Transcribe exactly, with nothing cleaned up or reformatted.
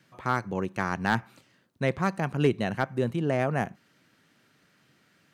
ภาคบริการนะในภาคการผลิตเนี่ยนะครับเดือนที่แล้วเนี่ย